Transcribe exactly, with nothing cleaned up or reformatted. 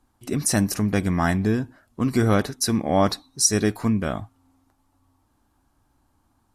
liegt im Zentrum der Gemeinde und gehört zum Ort Serekunda.